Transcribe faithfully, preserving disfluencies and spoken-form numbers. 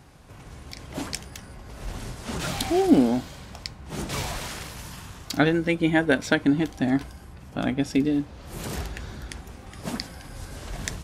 Ooh. I didn't think he had that second hit there, but I guess he did.